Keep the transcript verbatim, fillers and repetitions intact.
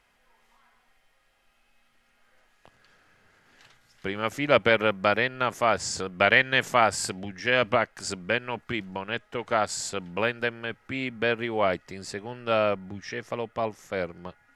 Prima fila per Barenna Fass, Barenne Fass, Bugea Pax, Benno P, Bonetto Cass, Blend M P, Barry White. In seconda Bucefalo Palferma.